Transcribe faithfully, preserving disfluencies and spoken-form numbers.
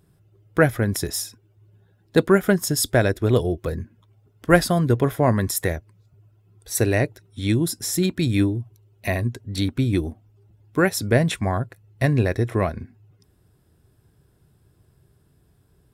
Preferences. The Preferences palette will open. Press on the Performance tab. Select Use C P U and G P U. Press Benchmark and let it run.